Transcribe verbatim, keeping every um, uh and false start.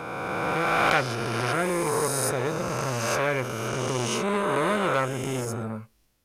Также Генеральный Советом Совет получили, но недавно переизбраны.